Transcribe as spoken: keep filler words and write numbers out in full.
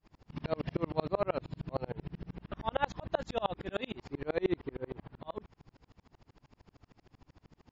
شور بازار است خانه. خانه از خودت است یا کرایی است؟ کرایی کرایی.